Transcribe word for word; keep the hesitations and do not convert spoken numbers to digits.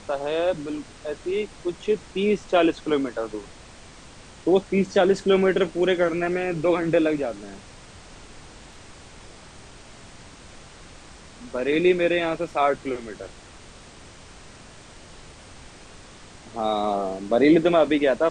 है बिल्कुल ऐसी कुछ तीस चालीस किलोमीटर दूर। तो वो तीस चालीस किलोमीटर पूरे करने में दो घंटे लग जाते हैं। बरेली मेरे यहाँ से साठ किलोमीटर। हाँ, बरेली तो मैं अभी गया था।